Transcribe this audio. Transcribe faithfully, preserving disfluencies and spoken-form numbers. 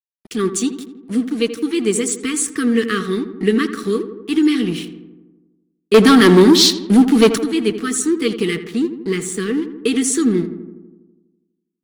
Atlantique, vous pouvez trouver des espèces comme le hareng, le maquereau et le merlu. Et dans la Manche, vous pouvez trouver des poissons tels que la plie, la sole et le saumon.